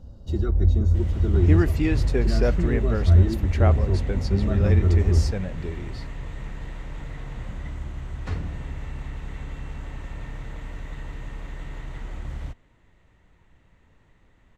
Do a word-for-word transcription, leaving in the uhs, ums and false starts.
He refused to accept reimbursements for travel expenses related to his Senate duties.